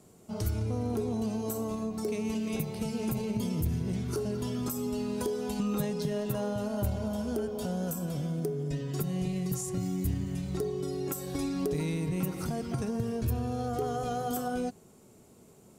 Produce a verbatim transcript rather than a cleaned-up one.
के लिखे खत मैं जलाता ऐसे तेरे खत